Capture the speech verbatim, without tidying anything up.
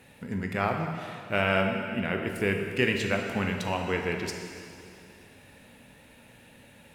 in the garden. Um, you know, if they're getting to that point in time where they're just